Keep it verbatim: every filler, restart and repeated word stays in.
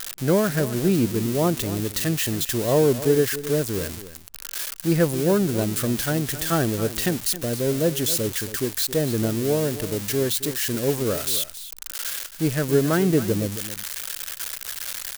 Nor have we been wanting in attentions to our British brethren. We have warned them from time to time of attempts by their legislature to extend an unwarrantable jurisdiction over us. We have reminded them of